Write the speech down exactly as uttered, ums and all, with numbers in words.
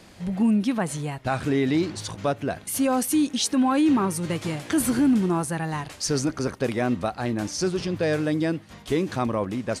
Bugungi vaziyat. Tahliliy suhbatlar. Siyosiy, ijtimoiy mavzudagi qizg'in munozaralar. Sizni qiziqtirgan va aynan siz uchun tayyorlangan keng qamrovli dastur.